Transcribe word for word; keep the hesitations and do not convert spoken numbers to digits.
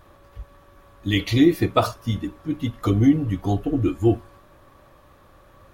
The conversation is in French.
Les Clées fait partie des petites communes du canton de Vaud.